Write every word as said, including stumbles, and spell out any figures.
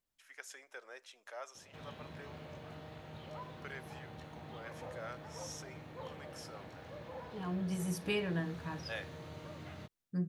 fica sem internet em casa, assim, já dá pra ter um, um preview de como é ficar sem conexão, né? É um desespero, né, no caso. É. Hum.